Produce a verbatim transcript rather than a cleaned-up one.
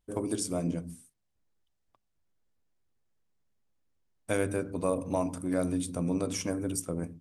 yapabiliriz bence. Evet evet, bu da mantıklı geldi cidden. Bunu da düşünebiliriz tabii.